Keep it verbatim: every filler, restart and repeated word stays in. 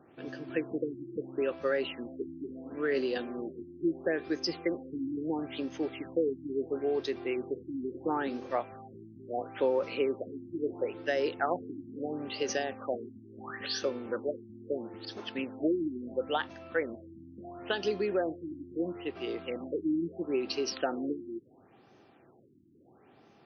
and completed over fifty operations, which was really unusual. He served with distinction in nineteen forty-four. He was awarded the Distinguished Flying Cross uh, for his activity. They after named his aircraft Sung the Black Prince, which means William the Black Prince. Sadly, we weren't able to interview him, but we interviewed his son, Louis.